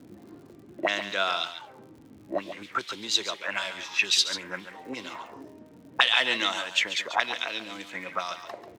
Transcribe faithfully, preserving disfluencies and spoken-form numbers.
And, uh, and he put the music up, and I was just, I mean, the, you know, I, I didn't know how to transcribe. I didn't, I didn't know anything about